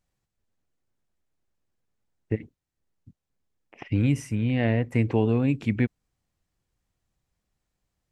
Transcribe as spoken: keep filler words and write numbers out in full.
Sim, sim, é, tem toda uma equipe.